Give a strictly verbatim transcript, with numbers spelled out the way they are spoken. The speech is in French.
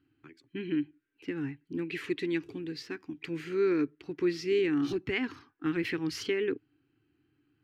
par exemple. Mmh. C'est vrai. Donc il faut tenir compte de ça quand on veut proposer un repère, un référentiel